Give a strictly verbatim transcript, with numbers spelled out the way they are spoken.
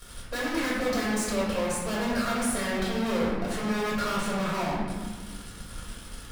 Running halfway down the staircase, Levin caught a sound he knew, a familiar cough in the hall.